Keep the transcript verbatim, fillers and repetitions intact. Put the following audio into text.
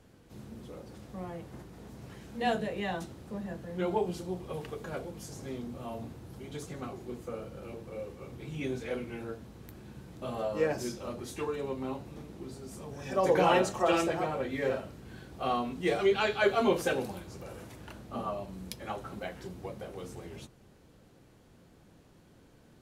So. Right. No, that yeah. Go ahead, Barry. No, what was what, oh God? What was his name? Um, he just came out with uh, uh, uh, he and his editor. Uh, yes. Did, uh, the Story of a Mountain was his. Oh, Had all the lines crossed out. Yeah. Yeah. Um, yeah. I mean, I, I I'm of several minds about it, um, and I'll come back to what that was later.